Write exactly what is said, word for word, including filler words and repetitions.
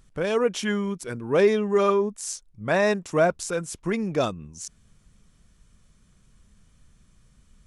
parachutes and railroads, man traps and spring guns.